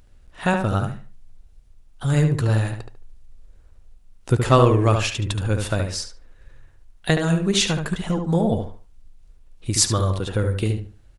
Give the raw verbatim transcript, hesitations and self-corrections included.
Have I? I am glad. The colour rushed into her face. And I wish I could help more. He smiled at her again.